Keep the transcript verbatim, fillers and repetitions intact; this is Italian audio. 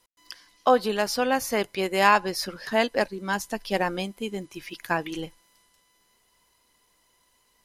Oggi la sola seppie di Have-sur-Helpe è rimasta chiaramente identificabile.